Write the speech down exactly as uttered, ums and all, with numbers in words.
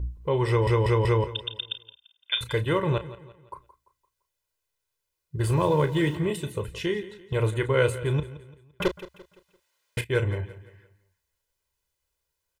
Уже, уже, уже, уже. Каскадерно. Без малого девять месяцев Чейд, не разгибая спины, в ферме.